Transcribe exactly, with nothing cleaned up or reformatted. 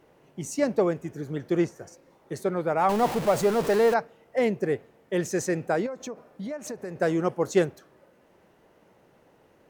y ciento veintitrés mil turistas. Esto nos dará una ocupación hotelera entre el sesenta y ocho y el setenta y uno por ciento.